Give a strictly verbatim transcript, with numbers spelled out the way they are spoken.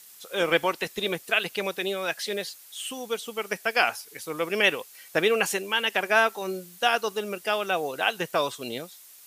reportes trimestrales que hemos tenido de acciones súper, súper destacadas. Eso es lo primero. También una semana cargada con datos del mercado laboral de Estados Unidos.